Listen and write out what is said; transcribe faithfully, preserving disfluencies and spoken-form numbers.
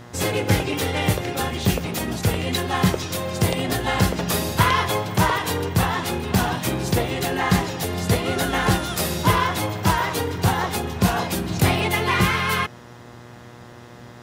City breaking and everybody shaking and staying alive, staying alive. Ah, ah, ah, ah, staying alive, staying alive. Ah, ah, ah, ah, staying alive.